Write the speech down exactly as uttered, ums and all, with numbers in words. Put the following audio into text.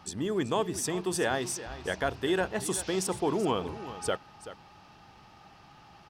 mil e novecentos reais e a carteira é suspensa por um ano. Se a